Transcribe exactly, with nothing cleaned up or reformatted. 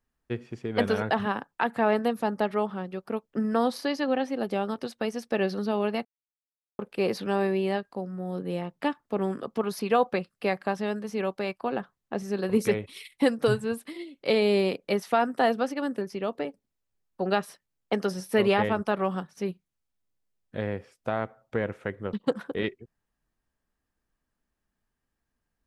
Sí, sí, sí, de Entonces, naranja. ajá, acá venden Fanta roja. Yo creo, no estoy segura si la llevan a otros países, pero es un sabor de acá porque es una bebida como de acá, por un, por sirope, que acá se vende sirope de cola, así se les dice. Ok. Entonces, eh, es Fanta, es básicamente el sirope con gas. Entonces sería Ok. Fanta roja, sí. Eh, está perfecto. Eh,